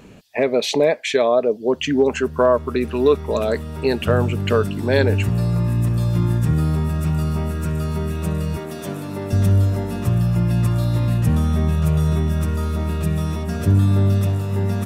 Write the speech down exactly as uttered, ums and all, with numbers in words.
have a snapshot of what you want your property to look like in terms of turkey management.